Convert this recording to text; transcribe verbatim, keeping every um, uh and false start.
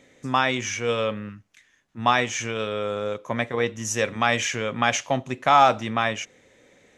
mais, hum, mais, eh, como é que eu hei de dizer, mais, eh, mais complicado e mais